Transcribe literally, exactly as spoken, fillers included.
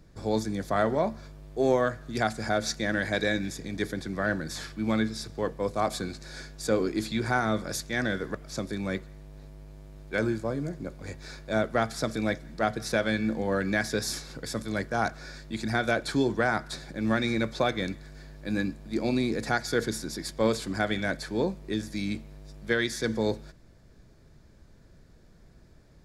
holes in your firewall, or you have to have scanner head ends in different environments. We wanted to support both options. So if you have a scanner that wraps something like, did I lose volume there? No, okay. Uh, wraps something like Rapid seven or Nessus or something like that, you can have that tool wrapped and running in a plugin, and then the only attack surface that's exposed from having that tool is the very simple